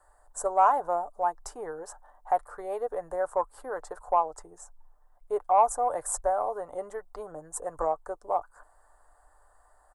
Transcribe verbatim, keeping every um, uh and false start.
Saliva, like tears, had creative and therefore curative qualities. It also expelled and injured demons and brought good luck.